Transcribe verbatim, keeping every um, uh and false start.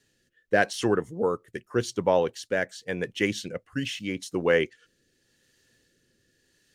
that sort of work that Cristobal expects and that Jason appreciates the way